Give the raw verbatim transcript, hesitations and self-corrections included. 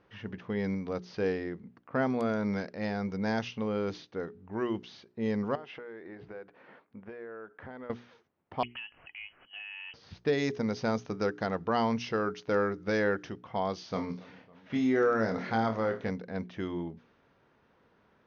between, let's say, Kremlin and the nationalist uh, groups in Russia is that they're kind of state in the sense that they're kind of brown shirts. They're there to cause some fear and havoc and, and to